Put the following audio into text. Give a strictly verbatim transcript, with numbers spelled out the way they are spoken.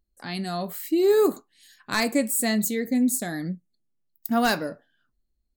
I know, phew, I could sense your concern. However,